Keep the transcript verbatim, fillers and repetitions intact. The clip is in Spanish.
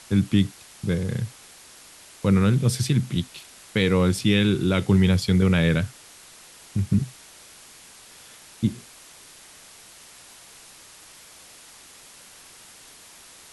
el peak de... Bueno, no, no sé si el peak, pero sí el, la culminación de una era. Ujú. Y